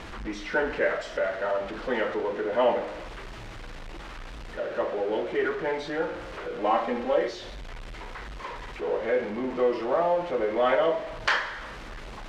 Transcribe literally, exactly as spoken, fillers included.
these trim caps back on to clean up the look of the helmet. Got a couple of locator pins here that lock in place. Go ahead and move those around until they line up.